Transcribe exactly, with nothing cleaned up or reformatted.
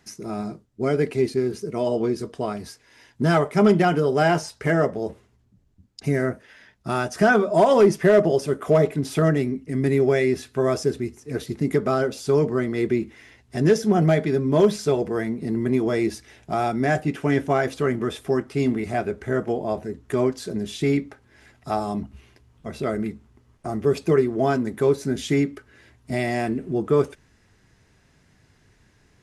Uh, whatever the case is, it always applies. Now we're coming down to the last parable here. Uh, it's kind of, all these parables are quite concerning in many ways for us as we as we think about it, sobering maybe. And this one might be the most sobering in many ways. Uh, Matthew twenty-five, starting verse fourteen, we have the parable of the goats and the sheep. Um, or sorry, I mean, on verse thirty-one, the goats and the sheep. And we'll go through